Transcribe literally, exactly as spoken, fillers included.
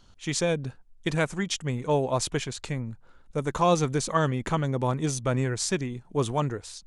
She said, It hath reached me, O auspicious king, that the cause of this army coming upon Isbanir city was wondrous.